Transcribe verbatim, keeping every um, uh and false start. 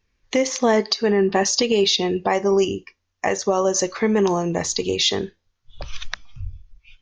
This led to an investigation by the league, as well as a criminal investigation.